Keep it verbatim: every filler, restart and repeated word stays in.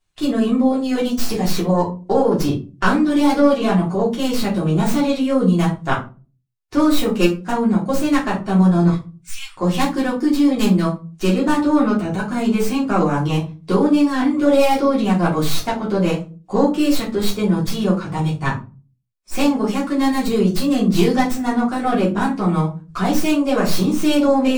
機の陰謀により父が死亡、王子、アンドレア・ドーリアの後継者とみなされるようになった。当初結果を残せなかったものの、せんごひゃくろくじゅうねんのジェルバ島の戦いで戦果を上げ、同年アンドレア・ドーリアが没したことで、後継者としての地位を固めた。せんごひゃくななじゅういちねんじゅうがつなのかのレパントの海戦では新生同盟